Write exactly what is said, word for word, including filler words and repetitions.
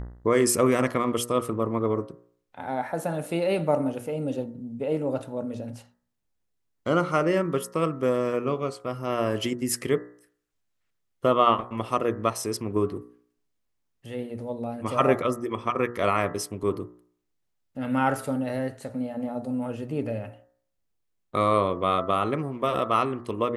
كويس أوي، أنا كمان بشتغل في البرمجة برضو. آه، حسنا، في أي برمجة، في أي مجال، بأي لغة تبرمج أنت؟ أنا حاليا بشتغل بلغة اسمها جي دي سكريبت، تبع محرك بحث اسمه جودو. جيد والله. أنت محرك قصدي محرك ألعاب اسمه جودو. أنا ما عرفت أن هذه التقنية، يعني أظنها جديدة يعني. اه ب- بعلمهم بقى، بعلم طلابي